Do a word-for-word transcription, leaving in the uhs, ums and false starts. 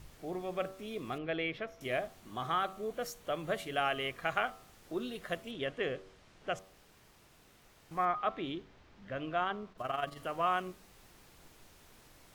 पूर्ववर्ती मंगलेशस्य महाकूटस्तंभशिलालेखः उल्लिखति यत् तस्मा अपि गंगान् पराजितवान्।